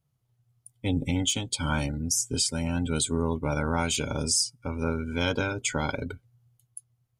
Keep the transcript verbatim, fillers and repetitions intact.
In ancient times, this land was ruled by the Rajas of the Vedda tribe.